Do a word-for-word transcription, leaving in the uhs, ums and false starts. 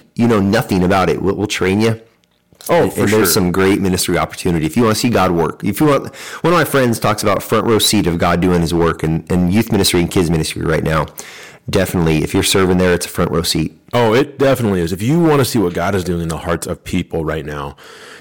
you know nothing about it, we'll, we'll train you. Oh, and, for and sure. There's some great ministry opportunity. If you want to see God work, if you want, one of my friends talks about a front row seat of God doing his work, and, and youth ministry and kids ministry right now. Definitely, if you're serving there, it's a front row seat. Oh, it definitely is. If you want to see what God is doing in the hearts of people right now,